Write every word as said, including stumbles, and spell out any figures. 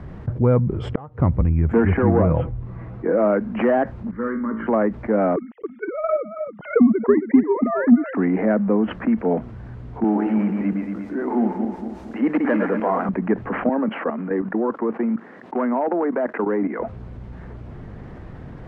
Webb stock company, if, there if sure you will. Was. Uh, Jack, very much like uh, he had those people who he, who, who he depended upon to get performance from. They worked with him going all the way back to radio.